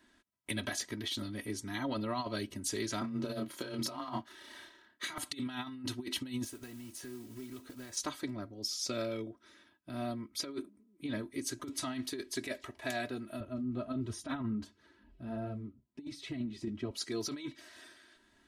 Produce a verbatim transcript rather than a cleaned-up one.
in a better condition than it is now, and there are vacancies, and uh, firms are have demand, which means that they need to relook at their staffing levels. So, um, so you know, it's a good time to, to get prepared and, and understand um, these changes in job skills. I mean,